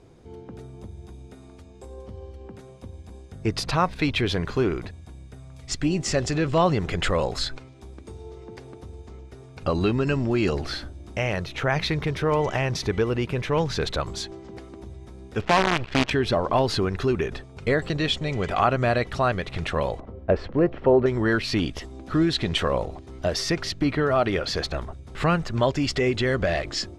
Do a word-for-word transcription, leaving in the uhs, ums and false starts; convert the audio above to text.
Its top features include speed-sensitive volume controls, aluminum wheels, and traction control and stability control systems. The following features are also included: air conditioning with automatic climate control, a split folding rear seat, cruise control, a six-speaker audio system, front multi-stage airbags,